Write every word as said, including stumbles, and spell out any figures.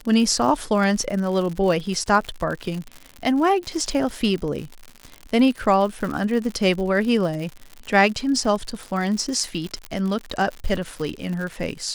When he saw Florence and the little boy, he stopped barking and wagged his tail feebly. Then he crawled from under the table where he lay, dragged himself to Florence's feet, and looked up pitifully in her face.